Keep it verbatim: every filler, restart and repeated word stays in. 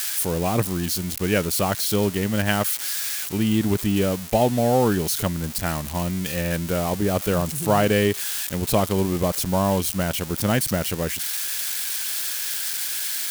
for a lot of reasons. But yeah, the Sox still a game and a half lead with the uh, Baltimore Orioles coming in town, hun. And uh, I'll be out there on Friday, and we'll talk a little bit about tomorrow's matchup, or tonight's matchup, I should